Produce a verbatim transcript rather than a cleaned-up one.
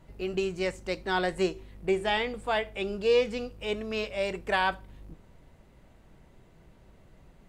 indigenous technology designed for engaging enemy aircraft